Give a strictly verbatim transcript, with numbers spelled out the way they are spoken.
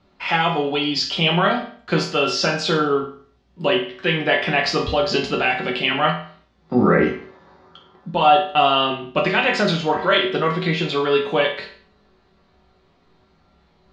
have a Waze camera because the sensor like thing that connects them plugs into the back of a camera. Right. But um, but the contact sensors work great. The notifications are really quick.